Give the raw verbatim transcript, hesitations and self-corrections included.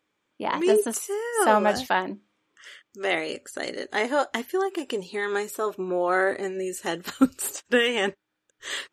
Yeah, Me this is too. so much fun. Very excited. I hope. I feel like I can hear myself more in these headphones today, and